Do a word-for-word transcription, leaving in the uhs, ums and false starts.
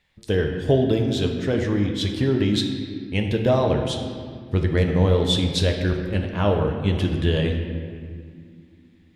their holdings of Treasury securities into dollars. For the grain and oil seed sector, an hour into the day.